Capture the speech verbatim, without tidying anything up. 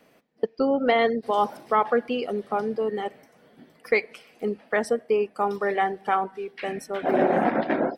The two men bought property on Condonet Creek in present-day Cumberland County, Pennsylvania.